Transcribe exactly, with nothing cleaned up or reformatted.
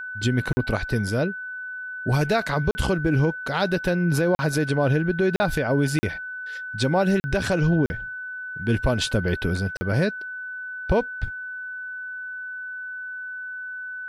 جيمي كروت راح تنزل، وهداك عم بدخل بالهوك عادة زي واحد زي جمال هيل بده يدافع أو يزيح. جمال هيل دخل هو بالبانش تبعته إذا انتبهت، بوب